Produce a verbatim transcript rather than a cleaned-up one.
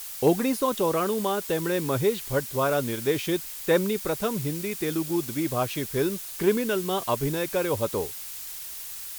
ઓગણીસસો ચોરાણુંમાં તેમણે મહેશ ભટ્ટ દ્વારા નિર્દેશિત તેમની પ્રથમ હિન્દી તેલુગુ દ્વિભાષી ફિલ્મ 'ક્રિમિનલ'માં અભિનય કર્યો હતો.